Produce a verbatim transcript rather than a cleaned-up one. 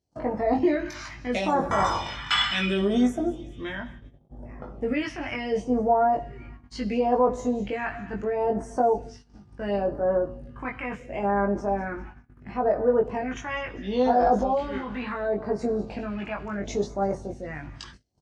container. It's and, perfect. And the reason, Mary? The reason is you want to be able to get the bread soaked the, the quickest and uh, have it really penetrate. Yeah, a, a bowl will be hard because you can only get one or two slices in.